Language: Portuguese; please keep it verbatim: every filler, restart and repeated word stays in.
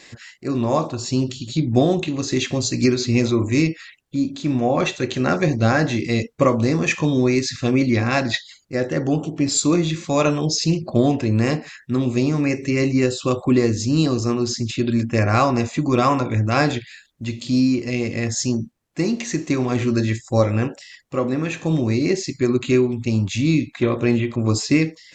Eu noto assim que que bom que vocês conseguiram se resolver e que mostra que, na verdade, é, problemas como esse, familiares, é até bom que pessoas de fora não se encontrem, né? Não venham meter ali a sua colherzinha, usando o sentido literal, né? Figural, na verdade, de que é, é assim. Tem que se ter uma ajuda de fora, né? Problemas como esse, pelo que eu entendi, que eu aprendi com você,